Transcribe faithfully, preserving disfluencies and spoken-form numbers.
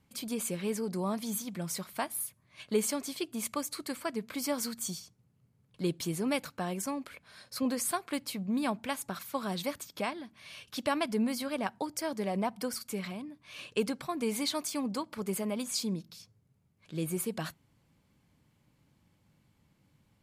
Pour étudier ces réseaux d'eau invisibles en surface, les scientifiques disposent toutefois de plusieurs outils. Les piézomètres, par exemple, sont de simples tubes mis en place par forage vertical qui permettent de mesurer la hauteur de la nappe d'eau souterraine et de prendre des échantillons d'eau pour des analyses chimiques. Les essais par